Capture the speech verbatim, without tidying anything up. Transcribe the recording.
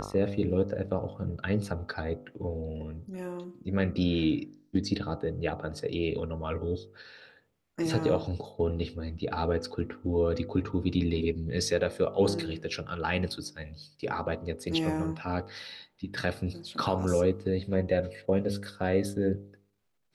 sehr viele Leute einfach auch in Einsamkeit und Ja. ich meine, die Suizidrate in Japan ist ja eh unnormal hoch. Das hat ja auch Ja. einen Grund. Ich meine, die Arbeitskultur, die Kultur, wie die leben, ist ja dafür Mhm. ausgerichtet, schon alleine zu sein. Die arbeiten ja zehn Stunden am Ja, Tag, die treffen das ist schon kaum krass. Leute. Ich meine, deren Freundeskreise